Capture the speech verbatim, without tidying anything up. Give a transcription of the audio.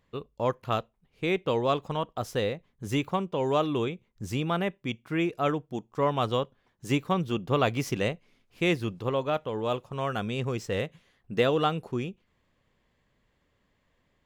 অৰ্থাৎ সেই তৰোৱালখনত আছে যিখন তৰোৱাল লৈ যি মানে পিতৃ আৰু পুত্ৰৰ মাজত যিখন যুদ্ধ লাগিছিলে সেই যুদ্ধ লগা তৰোৱালখনৰ নামেই হৈছে দেও লাঙখুই